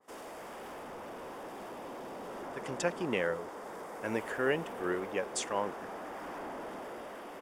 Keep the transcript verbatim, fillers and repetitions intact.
The Kentucky narrowed, and the current grew yet stronger.